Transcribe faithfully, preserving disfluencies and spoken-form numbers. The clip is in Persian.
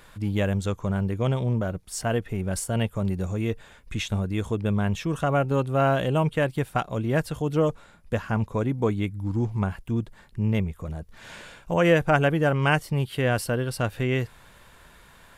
دیگر امضا کنندگان اون بر سر پیوستن کاندیداهای پیشنهادی خود به منشور خبر داد و اعلام کرد که فعالیت خود را به همکاری با یک گروه محدود نمی کند. آقای پهلوی در متنی که از طریق صفحه